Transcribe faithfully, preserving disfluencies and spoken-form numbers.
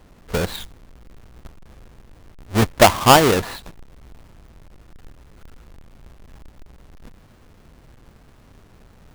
this with the highest